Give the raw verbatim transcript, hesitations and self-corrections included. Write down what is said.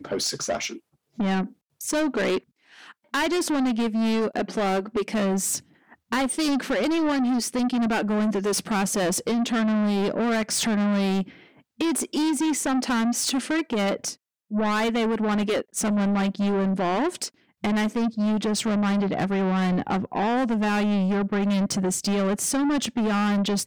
post-succession. Yeah, so great. I just want to give you a plug because I think for anyone who's thinking about going through this process internally or externally, it's easy sometimes to forget why they would want to get someone like you involved. And I think you just reminded everyone of all the value you're bringing to this deal. It's so much beyond just